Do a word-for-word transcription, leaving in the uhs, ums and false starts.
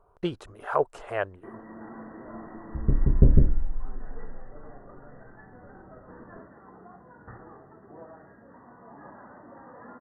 Beat me, how can you?